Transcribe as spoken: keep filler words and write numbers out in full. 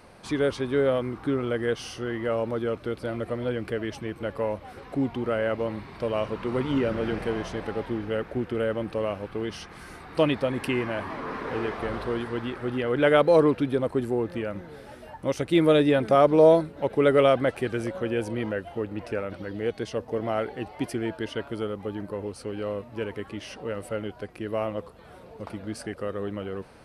Sziras egy olyan különlegessége a magyar történelemnek, ami nagyon kevés népnek a kultúrájában található, vagy ilyen nagyon kevés népnek a kultúrájában található, és tanítani kéne egyébként, hogy, hogy, hogy ilyen, hogy legalább arról tudjanak, hogy volt ilyen. Most, ha kint van egy ilyen tábla, akkor legalább megkérdezik, hogy ez mi, meg hogy mit jelent, meg miért, és akkor már egy pici lépéssel közelebb vagyunk ahhoz, hogy a gyerekek is olyan felnőttekké válnak, akik büszkék arra, hogy magyarok.